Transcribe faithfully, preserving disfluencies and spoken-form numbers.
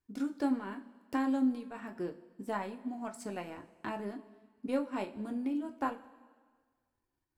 ध्रुथमआ तालमनि बाहागो जाय महर सोलाया, आरो बेवहाय मोननैल' ताल।